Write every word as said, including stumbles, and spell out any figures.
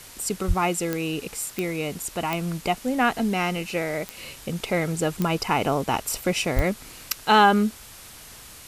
supervisory experience, but I'm definitely not a manager in terms of my title, that's for sure. Um,